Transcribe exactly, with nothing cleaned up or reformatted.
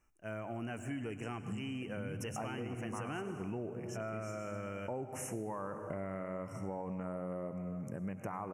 Uh, on a vu le Grand Prix uh, d'Espagne in fin de semaine. De lol is. Uh, ook voor uh, gewoon uh, mentale